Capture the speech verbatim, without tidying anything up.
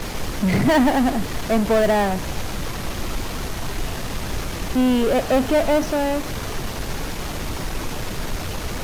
Empoderadas. Y es que eso es